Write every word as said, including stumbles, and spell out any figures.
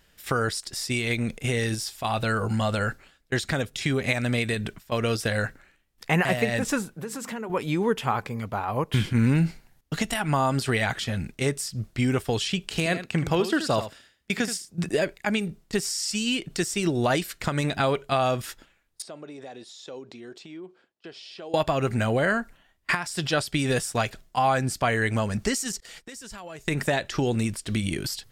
first seeing his father or mother. There's kind of two animated photos there. And, and I think this is this is kind of what you were talking about. Mm-hmm. Look at that mom's reaction. It's beautiful. She can't, can't compose, compose herself, herself because, because I mean, to see to see life coming out of somebody that is so dear to you just show up out of nowhere has to just be this like awe-inspiring moment. This is this is how I think that tool needs to be used.